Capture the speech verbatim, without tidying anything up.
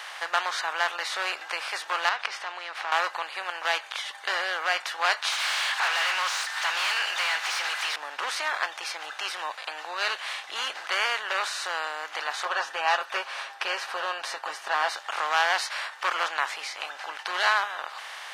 Vamos a hablarles hoy de Hezbollah, que está muy enfadado con Human Rights, uh, Rights Watch. Hablaremos también de antisemitismo en Rusia, antisemitismo en Google y de los uh, de las obras de arte que fueron secuestradas, robadas por los nazis. En cultura